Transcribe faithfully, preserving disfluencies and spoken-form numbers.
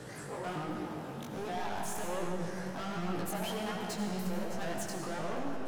Um, yeah, so um, it's actually an opportunity for the planets to grow.